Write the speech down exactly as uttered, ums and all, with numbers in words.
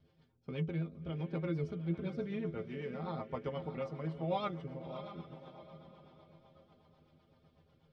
Para não ter a presença da imprensa ali, para ver, ah, pode ter uma cobrança mais forte. Uma...